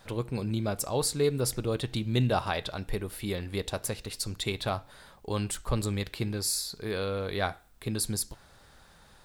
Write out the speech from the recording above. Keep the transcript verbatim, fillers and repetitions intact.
drücken und niemals ausleben. Das bedeutet, die Minderheit an Pädophilen wird tatsächlich zum Täter und konsumiert Kindes, äh, ja, Kindesmissbrauch.